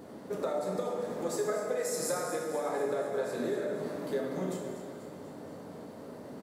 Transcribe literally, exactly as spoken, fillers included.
Então, você vai precisar adequar a realidade brasileira, que é muito